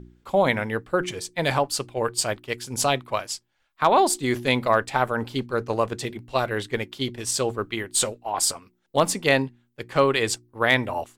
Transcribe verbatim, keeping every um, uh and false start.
coin on your purchase and to help support sidekicks and side quests. How else do you think our tavern keeper at the Levitating Platter is going to keep his silver beard so awesome? Once again, the code is Randolph,